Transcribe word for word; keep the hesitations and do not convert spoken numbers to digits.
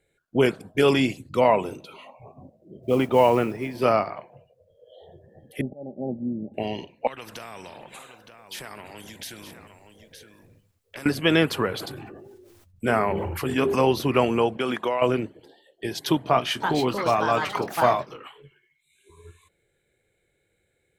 with Billy Garland. Billy Garland, he's uh he's done an interview on Art of Dialogue channel on YouTube, and it's been interesting. Now, for you, those who don't know, Billy Garland is Tupac Shakur's biological father.